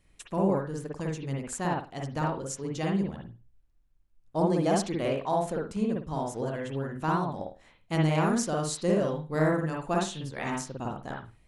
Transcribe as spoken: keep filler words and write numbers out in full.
four does the clergyman accept as doubtlessly genuine. Only yesterday, all thirteen of Paul's letters were infallible, and they are so still wherever no questions are asked about them.